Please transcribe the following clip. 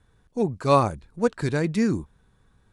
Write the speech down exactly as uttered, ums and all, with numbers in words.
Oh God, what could I do?